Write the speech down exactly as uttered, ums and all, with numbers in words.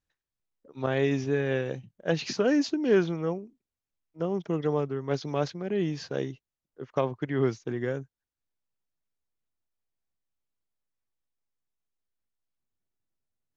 Mas é, acho que só isso mesmo, não, não em programador, mas o máximo era isso. Aí eu ficava curioso, tá ligado?